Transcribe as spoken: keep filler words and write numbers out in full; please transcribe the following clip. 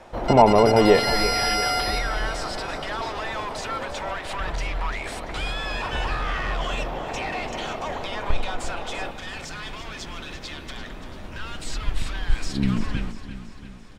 Come on, man, what the hell yet?